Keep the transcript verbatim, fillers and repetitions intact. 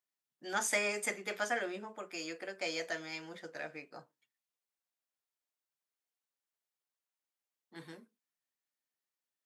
No sé si a ti te pasa lo mismo, porque yo creo que allá también hay mucho tráfico. Ujú.